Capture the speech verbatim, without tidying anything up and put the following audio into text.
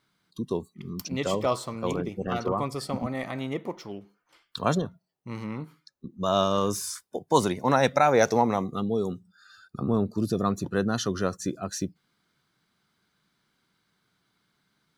túto čítal. Nečítal som nikdy. A dokonca som o nej ani nepočul. Vážne? Mhm. Pozri, ona je práve, ja to mám na, na, mojom, na mojom kurze v rámci prednášok, že ak si, ak si